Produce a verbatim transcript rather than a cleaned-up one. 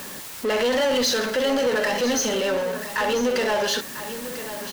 La guerra le sorprende de vacaciones en León, habiendo quedado su